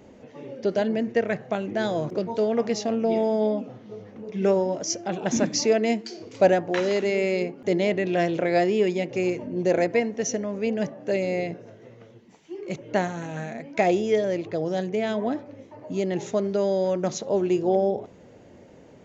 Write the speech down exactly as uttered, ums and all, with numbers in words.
totalmente respaldados con todo lo que son los, los, las acciones para poder eh, tener el, el regadío, ya que de repente se nos vino este, esta caída del caudal de agua y en el fondo nos obligó